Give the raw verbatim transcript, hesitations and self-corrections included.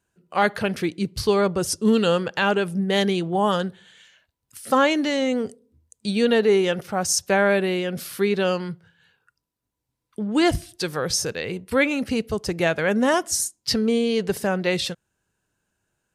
our country, e pluribus unum, out of many one, finding unity and prosperity and freedom with diversity, bringing people together. And that's, to me, the foundation.